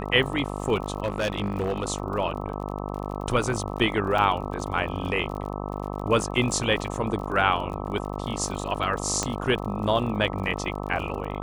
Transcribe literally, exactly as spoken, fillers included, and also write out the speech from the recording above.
every foot of that enormous rod, 'twas as big around as my leg, was insulated from the ground with pieces of our secret non-magnetic alloy.